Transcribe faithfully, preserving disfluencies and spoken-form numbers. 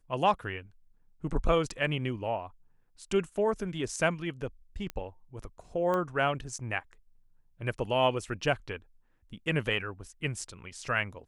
a Locrian, who proposed any new law, stood forth in the assembly of the people with a cord round his neck, and if the law was rejected, the innovator was instantly strangled.